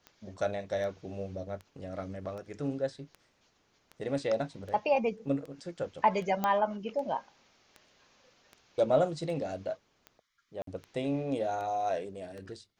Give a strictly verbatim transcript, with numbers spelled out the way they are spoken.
bukan yang kayak kumuh banget, yang rame banget gitu enggak sih. Jadi masih enak sebenarnya. Tapi ada Menurut saya cocok. ada jam malam gitu nggak? Jam malam di sini nggak ada. Yang penting ya ini aja sih.